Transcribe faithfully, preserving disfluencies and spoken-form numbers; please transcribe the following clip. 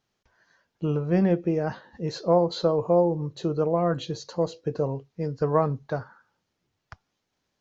Lviivia is also home to the largest hospital in the Randa.